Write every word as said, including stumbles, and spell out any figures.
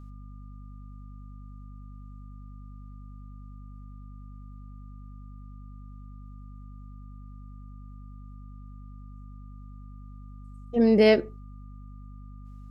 Şimdi